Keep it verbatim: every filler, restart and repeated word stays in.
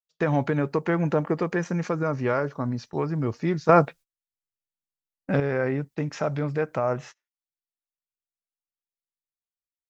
Interrompendo, eu tô perguntando porque eu tô pensando em fazer uma viagem com a minha esposa e meu filho, sabe? É, aí eu tenho que saber uns detalhes.